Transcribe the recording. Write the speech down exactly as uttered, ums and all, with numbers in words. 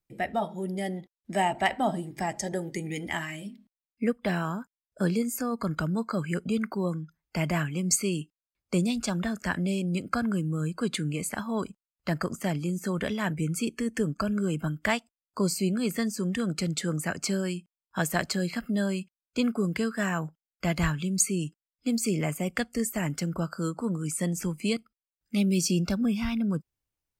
bãi bỏ hôn nhân và bãi bỏ hình phạt cho đồng tính luyến ái. Lúc đó, ở Liên Xô còn có một khẩu hiệu điên cuồng, đả đảo liêm sỉ, để nhanh chóng đào tạo nên những con người mới của chủ nghĩa xã hội. Đảng Cộng sản Liên Xô đã làm biến dị tư tưởng con người bằng cách cổ suý người dân xuống đường trần truồng dạo chơi. Họ dạo chơi khắp nơi, điên cuồng kêu gào, đả đảo liêm sỉ. Liêm sỉ là giai cấp tư sản trong quá khứ của người dân Xô Viết. Ngày mười chín tháng mười hai năm một